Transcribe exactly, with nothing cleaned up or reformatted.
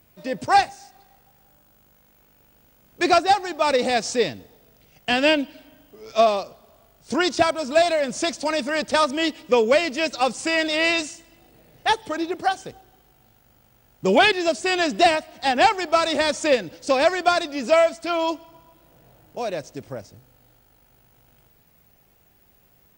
depressed. Because everybody has sinned. And then uh, three chapters later in six twenty-three, it tells me the wages of sin is, that's pretty depressing. The wages of sin is death, and everybody has sinned. So everybody deserves to, boy, that's depressing.